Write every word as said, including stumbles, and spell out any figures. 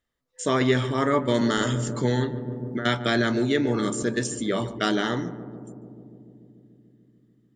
سایه‌ها را با محو کن و قلموی مناسب سیاه قلم